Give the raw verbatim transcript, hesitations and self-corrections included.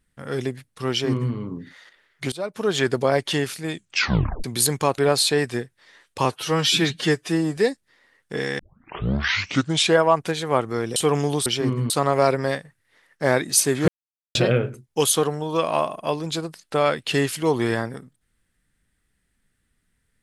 Öyle bir projeydi. Hmm. Güzel projeydi, bayağı keyifli. Bizim patron biraz şeydi. Patron şirketiydi. Ee, Şirketin şey avantajı var böyle. Sorumluluğu projeydi. Hmm. Sana verme, eğer seviyor şey, Evet. o sorumluluğu a- alınca da daha keyifli oluyor yani.